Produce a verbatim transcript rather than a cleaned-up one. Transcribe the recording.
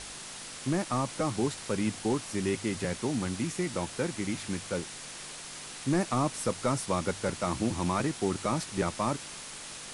मैं आपका होस्ट फरीदकोट जिले के जैतो मंडी से डॉक्टर गिरीश मित्तल। मैं आप सबका स्वागत करता हूं हमारे पॉडकास्ट व्यापार